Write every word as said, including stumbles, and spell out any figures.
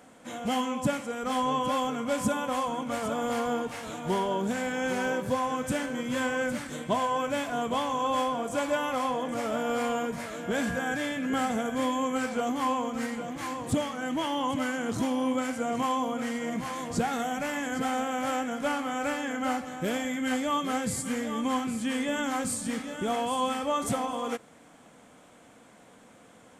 منتظران به سر آمد ماه فاطمیه حال عباس در آمد بهترین محبوب جهانی تو امام خوب زمانی سحر من قمر من ای می و مستی منجی هستی یا عباس